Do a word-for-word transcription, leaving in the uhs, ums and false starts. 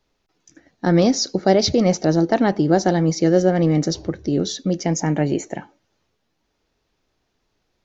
A més, ofereix finestres alternatives a l'emissió d'esdeveniments esportius mitjançant registre.